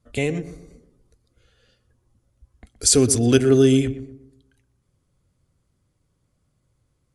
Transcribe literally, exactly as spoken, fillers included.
game. So it's literally